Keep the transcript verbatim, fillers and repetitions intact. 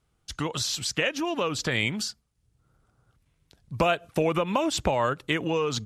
schedule those teams. But for the most part, it was